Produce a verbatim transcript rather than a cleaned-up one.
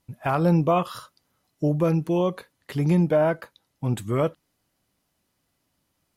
Erlenbach, Obernburg, Klingenberg und Wörth